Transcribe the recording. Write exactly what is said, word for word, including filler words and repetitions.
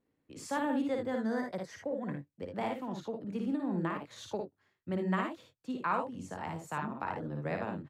Så er der lige det der med, at skoene, hvad er det for nogle sko? Det ligner nogle Nike-sko, men Nike, de afviser at have samarbejdet med rapperen,